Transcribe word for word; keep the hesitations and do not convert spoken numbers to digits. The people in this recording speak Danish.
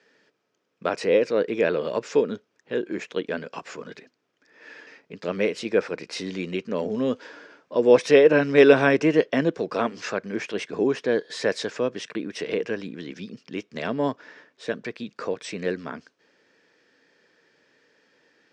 Var teatret ikke allerede opfundet, havde østrigerne opfundet det. En dramatiker fra det tidlige nittende århundrede, og vores teateranmelder har i dette andet program fra den østrigske hovedstad sat sig for at beskrive teaterlivet i Wien lidt nærmere, samt at give et kort signalement.